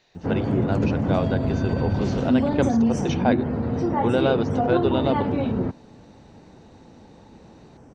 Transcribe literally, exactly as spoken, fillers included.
الفريق اللي أنا باشجّعه ده كسب أو خسر، أنا كده، كده ما استفدتش حاجة، كل اللي أنا باستفاده اللي أنا ب